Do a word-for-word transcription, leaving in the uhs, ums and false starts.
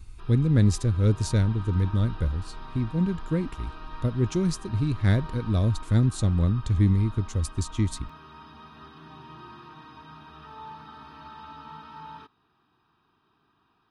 When the minister heard the sound of the midnight bells, he wondered greatly, but rejoiced that he had at last found someone to whom he could trust this duty.